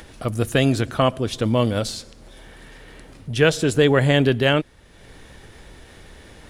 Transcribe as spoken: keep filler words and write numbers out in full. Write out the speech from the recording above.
of the things accomplished among us, just as they were handed down